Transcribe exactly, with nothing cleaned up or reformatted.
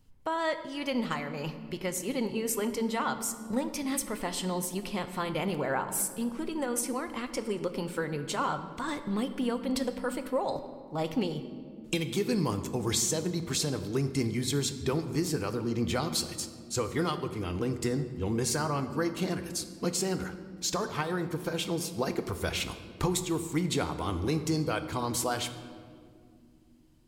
But you didn't hire me because you didn't use LinkedIn Jobs. LinkedIn has professionals you can't find anywhere else, including those who aren't actively looking for a new job, but might be open to the perfect role, like me. In a given month, over seventy percent of LinkedIn users don't visit other leading job sites. So if you're not looking on LinkedIn, you'll miss out on great candidates like Sandra. Start hiring professionals like a professional. Post your free job on linkedin dot com slash